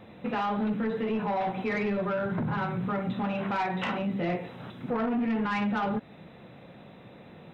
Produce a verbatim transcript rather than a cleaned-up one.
thousand for City Hall carried over um, from twenty-five twenty-six, four hundred nine thousand